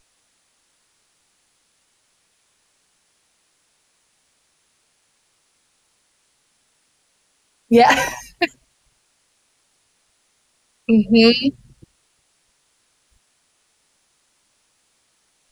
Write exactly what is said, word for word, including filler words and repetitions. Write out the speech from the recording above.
Yeah. Mhm.